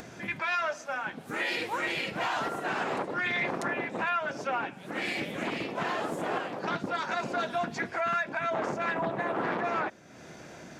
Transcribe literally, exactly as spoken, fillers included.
Free Palestine! Free, free Palestine! Free, free Palestine! Free, free Palestine! Hassa, Hassa, don't you cry! Palestine will never die!